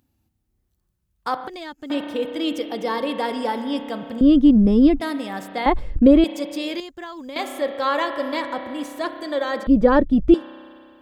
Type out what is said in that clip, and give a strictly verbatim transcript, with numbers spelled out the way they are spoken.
अपने अपने खेतरें च अजारेदारी आह्लियें कंपनियें गी नेईं हटाने आस्तै मेरे चचेरे भ्राऊ ने सरकारा कन्नै अपनी सख्त नराजगी जाह्‌र कीती।